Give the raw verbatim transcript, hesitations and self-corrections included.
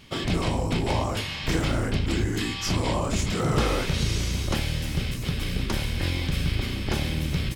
No one can be trusted.